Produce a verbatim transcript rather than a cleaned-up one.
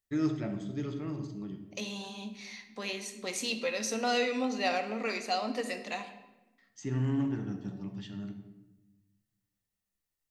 Tiene los planos, ¿tú tienes los planos o los tengo yo? Eh, pues, pues sí, pero eso no debimos de haberlo revisado antes de entrar. Sí, no, no, no, pero, pero, pero te lo pasaron algo.